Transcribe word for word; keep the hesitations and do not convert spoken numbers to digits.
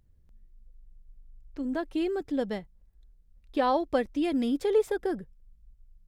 तुं'दा केह् मतलब ऐ? क्या ओह् परतियै नेईं चली सकग?